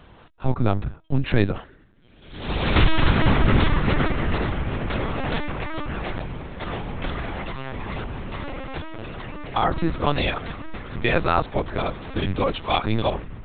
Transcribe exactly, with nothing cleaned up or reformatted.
Haukeland und Trader. Artist on Air, der SaaS-Podcast für den deutschsprachigen Raum.